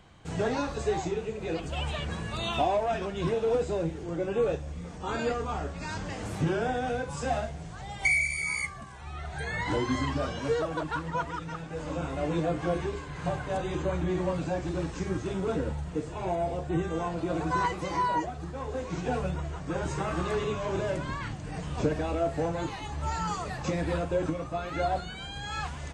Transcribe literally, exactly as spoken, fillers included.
No, you have to stay seated. You can get them. All right, when you hear the whistle, we're going to do it. On your mark. Get set. Ladies and gentlemen, let's go to the team bucket and now we have judges. Puff Daddy is going to be the one that's actually going to choose the winner. It's all up to him along with the other contestants. Watch it go, ladies and gentlemen. There's continuity over there. Check out our former champion up there doing a fine job.